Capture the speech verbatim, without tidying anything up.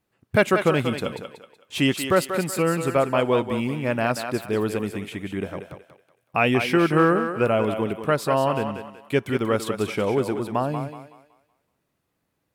Petra Konehito. She expressed concerns about my well-being and asked if there was anything she could do to help. I assured her that I was going to press on and get through the rest of the show as it was my